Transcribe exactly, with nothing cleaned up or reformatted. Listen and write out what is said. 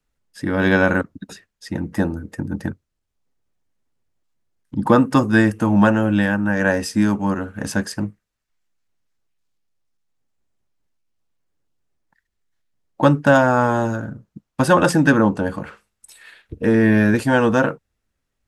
Si valga la redundancia. Sí, entiendo, entiendo, entiendo. ¿Y cuántos de estos humanos le han agradecido por esa acción? ¿Cuánta... Pasemos a la siguiente pregunta mejor. Eh, déjeme anotar.